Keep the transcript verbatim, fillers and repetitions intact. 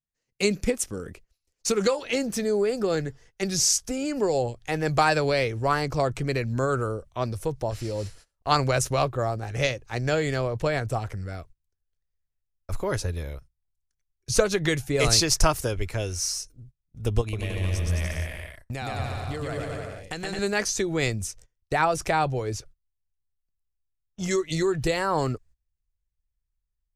in Pittsburgh. So to go into New England and just steamroll, and then, by the way, Ryan Clark committed murder on the football field on Wes Welker on that hit. I know you know what play I'm talking about. Of course I do. Such a good feeling. It's just tough, though, because the boogeyman wasn't there. No, no you're, you're right, right, right. And then the next two wins, Dallas Cowboys, you're, you're down